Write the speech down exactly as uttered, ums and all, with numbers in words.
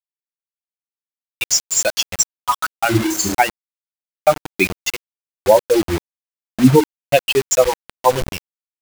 such as I water. We hope to capture some of the common names